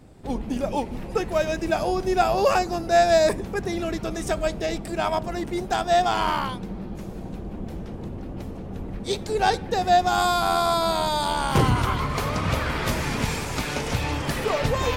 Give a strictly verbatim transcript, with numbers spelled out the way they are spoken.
오 니라 오 나 과연 니라 오 니라 오 한 건데 왜 이노리と電車がいていくらはこの一品食べばいくらいってべば